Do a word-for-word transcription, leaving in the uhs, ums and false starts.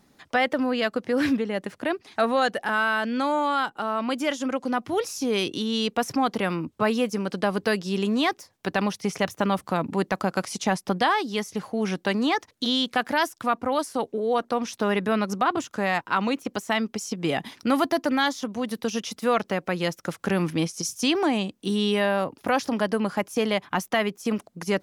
Поэтому я купила билеты в Крым. Вот. Но мы держим руку на пульсе и посмотрим, поедем мы туда в итоге или нет, потому что если обстановка будет такая, как сейчас, то да, если хуже, то нет. И как раз к вопросу о том, что ребенок с бабушкой, а мы типа сами по себе. Ну вот это наша будет уже четвертая поездка в Крым вместе с Тимой. И в прошлом году мы хотели оставить Тимку где-то